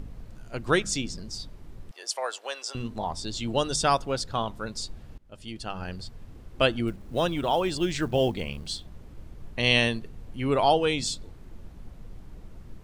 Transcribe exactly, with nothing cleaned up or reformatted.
a great seasons as far as wins and losses. You won the Southwest Conference a few times, but you would one you'd always lose your bowl games, and you would always